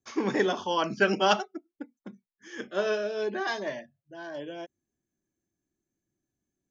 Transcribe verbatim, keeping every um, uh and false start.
ทำไมละครจังวะเออๆได้แหละได้ๆ